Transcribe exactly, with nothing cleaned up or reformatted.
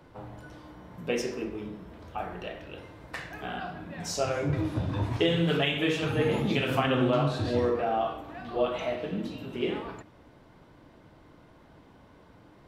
basically we I redacted it. Um, so in the main version of the game, you're going to find a lot more about what happened there.